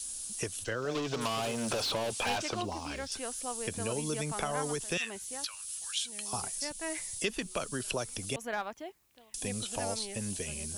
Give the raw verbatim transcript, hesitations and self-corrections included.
If verily the mind thus all passive lies, if no living power within its own force supplies, if it but reflect again things false and vain,